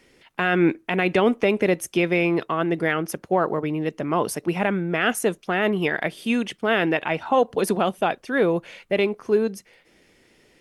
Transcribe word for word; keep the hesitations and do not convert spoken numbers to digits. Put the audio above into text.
Um, and I don't think that it's giving on the ground support where we need it the most. Like we had a massive plan here, a huge plan that I hope was well thought through that includes